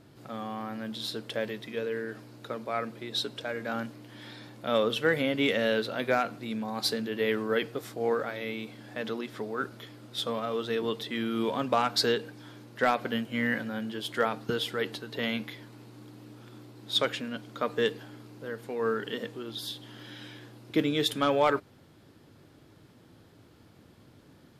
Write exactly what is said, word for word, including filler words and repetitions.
uh, and then just zip tied it together, cut a bottom piece, zip tied it on. Uh, it was very handy as I got the Moss in today right before I had to leave for work, so I was able to unbox it, drop it in here, and then just drop this right to the tank, suction cup it. Therefore it was getting used to my water